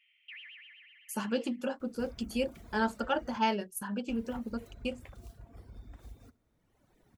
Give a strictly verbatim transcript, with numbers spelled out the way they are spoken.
صاحبتي بتروح بطولات كتير، انا افتكرت حالا صاحبتي بتروح بطولات كتير.